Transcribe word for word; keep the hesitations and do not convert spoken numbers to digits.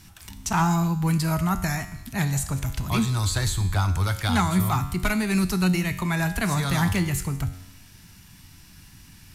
Ciao, buongiorno a te e agli ascoltatori. Oggi non sei su un campo da calcio? No, infatti, però mi è venuto da dire come le altre volte sì, no? Anche agli ascoltatori.